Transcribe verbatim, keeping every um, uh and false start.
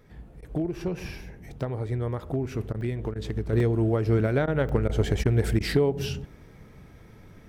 cursos, estamos haciendo más cursos también con el Secretariado Uruguayo de la Lana, con la Asociación de Free Shops.